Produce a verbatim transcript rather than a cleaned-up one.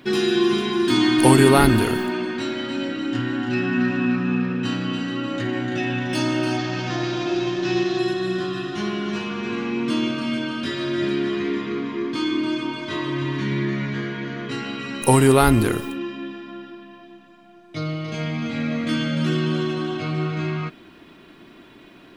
Audiolandr. Audiolandr.